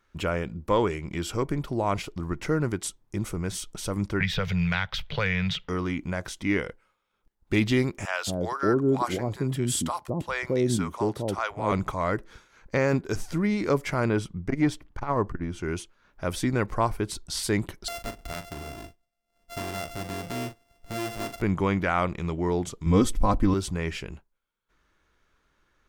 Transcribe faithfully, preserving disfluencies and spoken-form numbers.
Giant Boeing is hoping to launch the return of its infamous seven thirty-seven MAX planes early next year. Beijing has, has ordered, ordered Washington, Washington to stop, stop playing, playing the so-called, so-called Taiwan card, and three of China's biggest power producers have seen their profits sink. Been going down in the world's most populous nation.